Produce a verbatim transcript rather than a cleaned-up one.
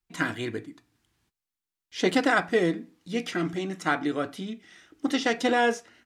تغییر بدید. شرکت اپل یک کمپین تبلیغاتی متشکل از